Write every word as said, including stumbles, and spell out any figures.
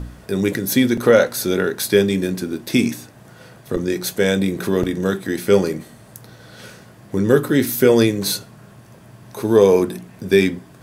And we can see the cracks that are extending into the teeth from the expanding corroding mercury filling. When mercury fillings corrode, they